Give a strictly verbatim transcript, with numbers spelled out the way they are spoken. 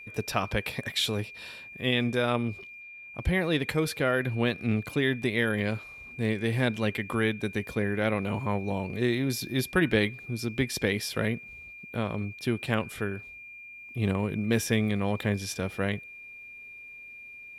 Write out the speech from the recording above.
the topic, actually. And um, apparently the Coast Guard went and cleared the area. They they had like a grid that they cleared. I don't know how long. It, it was it was pretty big. It was a big space, right? Um, to account for, you know, missing and all kinds of stuff, right?